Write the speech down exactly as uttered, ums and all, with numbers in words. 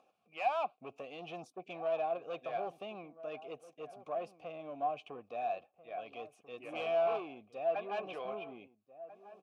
Yeah. With the engine sticking right out of it, like the yeah. whole thing, like it's it's Bryce paying homage to her dad. Yeah. Like it's it's yeah. like, hey, Dad, and, you and in this George. movie.